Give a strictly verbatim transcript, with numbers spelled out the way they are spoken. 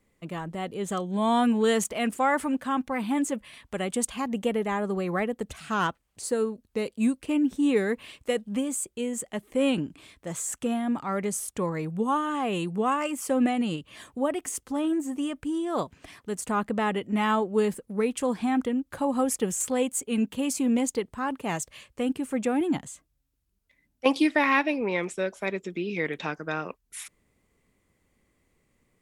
God, that is a long list and far from comprehensive, but I just had to get it out of the way right at the top so that you can hear that this is a thing. The scam artist story. Why? Why so many? What explains the appeal? Let's talk about it now with Rachel Hampton, co-host of Slate's In Case You Missed It podcast. Thank you for joining us. Thank you for having me. I'm so excited to be here to talk about